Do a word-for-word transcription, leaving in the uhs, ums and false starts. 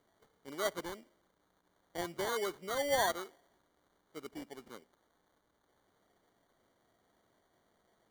in Rephidim, and there was no water for the people to drink.